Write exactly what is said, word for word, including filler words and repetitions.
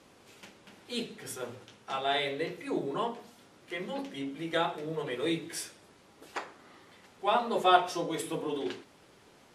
x alla n più uno che moltiplica uno meno x. Quando faccio questo prodotto,